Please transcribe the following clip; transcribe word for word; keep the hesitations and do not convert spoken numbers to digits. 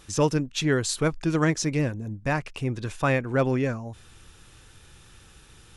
Exultant cheers swept through the ranks again, and back came the defiant rebel yell.